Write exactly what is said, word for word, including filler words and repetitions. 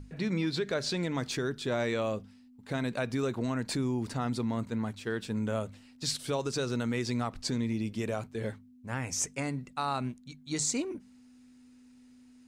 I do music. I sing in my church. I uh, kind of I do like one or two times a month in my church, and uh, just saw this as an amazing opportunity to get out there. Nice. And um, you, you seem